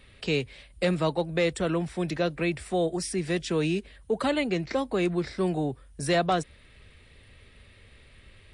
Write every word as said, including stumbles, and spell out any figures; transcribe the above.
ke emva kokubethwa lo mfundi ka grade four uSive Joyi ukhale ngentloko ebuhlungu ze